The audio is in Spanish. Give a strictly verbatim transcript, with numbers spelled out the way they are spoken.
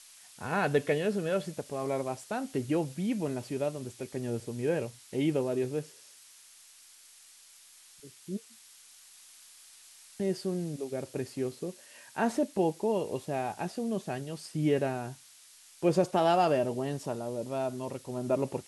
Ah, del Cañón de Sumidero sí te puedo hablar bastante. Yo vivo en la ciudad donde está el Cañón de Sumidero. He ido varias veces. Ujú. Es un lugar precioso. Hace poco, o sea, hace unos años sí era, pues hasta daba vergüenza, la verdad, no recomendarlo porque